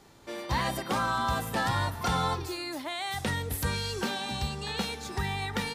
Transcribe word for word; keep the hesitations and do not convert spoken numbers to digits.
As across the